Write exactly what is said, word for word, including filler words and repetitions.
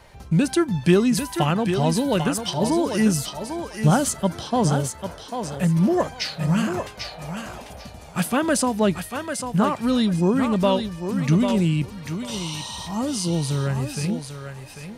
Mister Billy's Mister final Billy's puzzle, like this puzzle, puzzle like is, puzzle is less a puzzle, less a puzzle and more a trap. More a trap. I find myself like I find myself not like, really worrying not about really worrying doing, about any doing any puzzles or anything. Or anything.